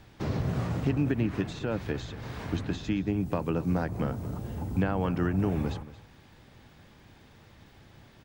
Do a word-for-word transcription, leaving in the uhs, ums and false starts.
Hidden beneath its surface was the seething bubble of magma, now under enormous